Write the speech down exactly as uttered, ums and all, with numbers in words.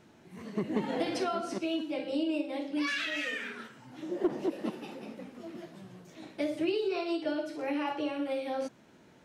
The trolls screamed a mean and ugly scream. The three nanny goats were happy on the hills.